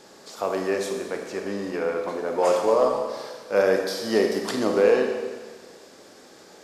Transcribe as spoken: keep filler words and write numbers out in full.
travaillait sur des bactéries dans des laboratoires, qui a été prix Nobel